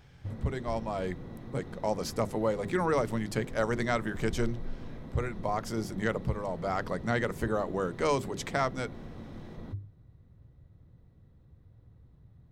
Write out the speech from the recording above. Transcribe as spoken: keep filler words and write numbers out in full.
putting all my, like, all the stuff away. Like, you don't realize when you take everything out of your kitchen, put it in boxes, and you got to put it all back. Like, now you got to figure out where it goes, which cabinet.